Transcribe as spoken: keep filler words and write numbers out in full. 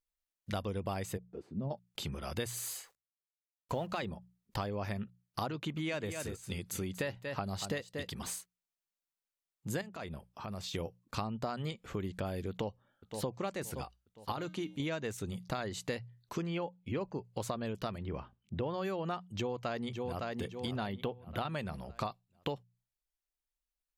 ダブルバイセップスの木村です。今回も対話編アルキビアデスについて話していきます。前回の話を簡単に振り返ると、ソクラテスがアルキビアデスに対して国をよく治めるためにはどのような状態になっていないとダメなのかと、